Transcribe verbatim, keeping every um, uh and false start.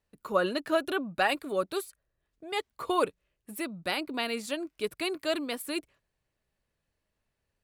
کھولنہٕ خٲطرٕ بینٛک ووتُس مےٚ کھوٚر ز بینٛک منیجرن کتھ کٔنۍ کٔر مےٚ سۭتۍ